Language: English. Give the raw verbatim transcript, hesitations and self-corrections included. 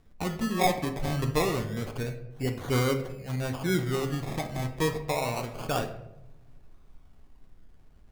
I do like your tone of voting, mister, he observed, and as usual, you sent my first ball out of sight.